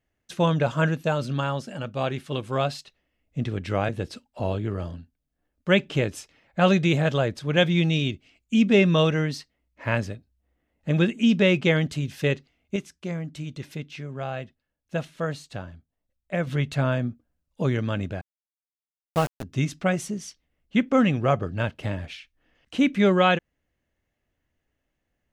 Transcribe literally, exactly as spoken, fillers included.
transformed one hundred thousand miles and a body full of rust into a drive that's all your own. Brake kits, L E D headlights, whatever you need, eBay Motors has it. And with eBay Guaranteed Fit, it's guaranteed to fit your ride the first time, every time, or your money back. But at these prices, you're burning rubber, not cash. Keep your ride